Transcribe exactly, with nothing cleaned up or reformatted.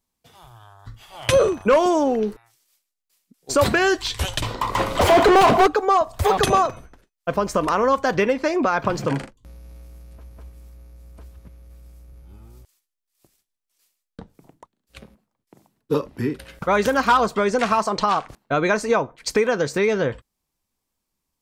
No! So bitch! Fuck him up! Fuck him up! Fuck him up! I punched him. I don't know if that did anything, but I punched him. Oh, bitch. Bro, he's in the house, bro. He's in the house on top. Uh, we gotta see. Yo, stay together. Stay together.